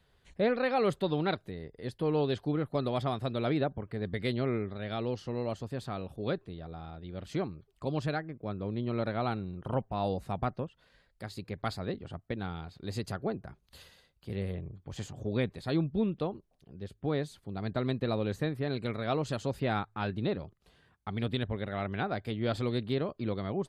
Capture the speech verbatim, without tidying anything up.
El regalo es todo un arte. Esto lo descubres cuando vas avanzando en la vida, porque de pequeño el regalo solo lo asocias al juguete y a la diversión. ¿Cómo será que cuando a un niño le regalan ropa o zapatos, casi que pasa de ellos, apenas les echa cuenta? Quieren, pues eso, juguetes. Hay un punto después, fundamentalmente la adolescencia, en el que el regalo se asocia al dinero. A mí no tienes por qué regalarme nada, que yo ya sé lo que quiero y lo que me gusta.